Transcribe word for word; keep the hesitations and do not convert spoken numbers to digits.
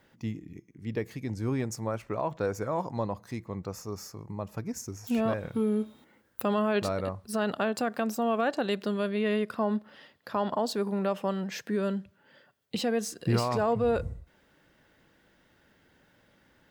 Die, wie der Krieg in Syrien zum Beispiel auch, da ist ja auch immer noch Krieg und das ist, man vergisst es schnell. Ja, mh. Weil man halt Leider. seinen Alltag ganz normal weiterlebt und weil wir hier kaum, kaum Auswirkungen davon spüren. Ich habe jetzt, ja. ich glaube,